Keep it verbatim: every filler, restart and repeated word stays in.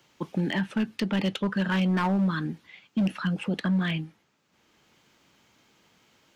erfolgte bei der Druckerei Naumann in Frankfurt am Main.